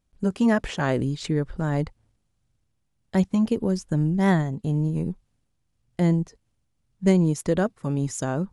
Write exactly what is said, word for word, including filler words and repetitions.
Looking up shyly, she replied, "I think it was the man in you. And then you stood up for me so."